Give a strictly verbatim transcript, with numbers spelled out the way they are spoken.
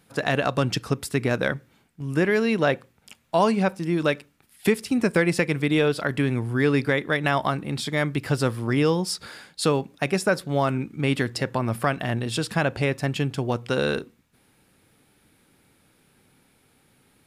to edit a bunch of clips together. Literally, like, all you have to do, like, fifteen to thirty second videos are doing really great right now on Instagram because of Reels. So I guess that's one major tip on the front end, is just kind of pay attention to what the